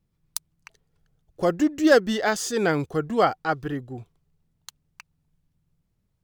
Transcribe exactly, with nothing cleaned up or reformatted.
Kwadudua bi ase na nkwadu a abregu.